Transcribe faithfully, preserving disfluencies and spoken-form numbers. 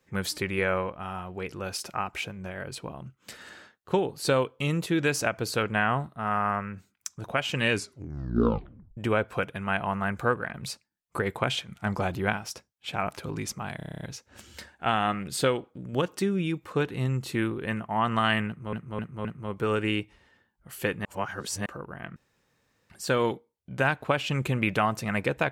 Move Studio uh, waitlist option there as well. Cool. So into this episode now, um, the question is, do I put in my online programs? Great question. I'm glad you asked. Shout out to Elise Myers. Um, so what do you put into an online mo- mo- mo- mobility or fitness program? So that question can be daunting, and I get that